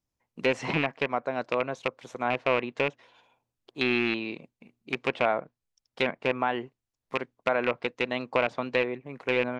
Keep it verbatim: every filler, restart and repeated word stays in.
de escenas que matan a todos nuestros personajes favoritos y, y pucha, qué, qué mal por- para los que tienen corazón débil, incluyéndome.